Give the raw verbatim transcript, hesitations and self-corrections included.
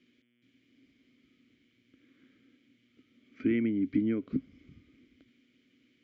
времени пенек.